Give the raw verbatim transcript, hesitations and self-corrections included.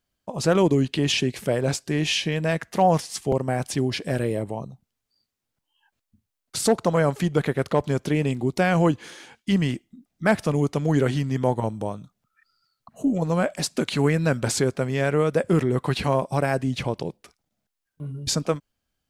az előadói készség fejlesztésének transformációs ereje van. Szoktam olyan feedbackeket kapni a tréning után, hogy Imi, megtanultam újra hinni magamban. Hú, mondom, ez tök jó, én nem beszéltem ilyenről, de örülök, hogyha ha rád így hatott. Uh-huh. Szerintem